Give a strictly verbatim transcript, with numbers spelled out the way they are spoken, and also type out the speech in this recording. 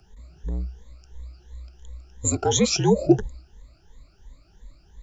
Закажи шлюху.